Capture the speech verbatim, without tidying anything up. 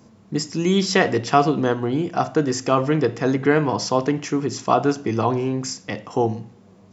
Mister Lee shared the childhood memory after discovering the telegram while sorting through his father's belongings at home